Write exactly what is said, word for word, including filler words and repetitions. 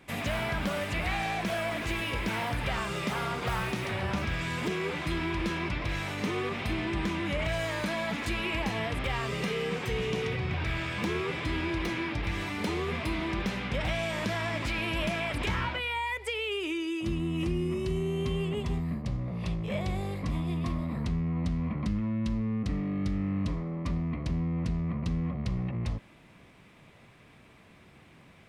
Damn, but your energy has got me on lockdown. Ooh, ooh, ooh, ooh, energy has got me guilty. Ooh, ooh, ooh, ooh, your energy has got me empty. Yeah.